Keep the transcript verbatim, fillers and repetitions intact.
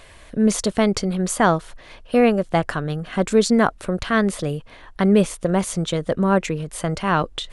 Mister Fenton himself, hearing of their coming, had ridden up from Tansley and missed the messenger that Marjorie had sent out.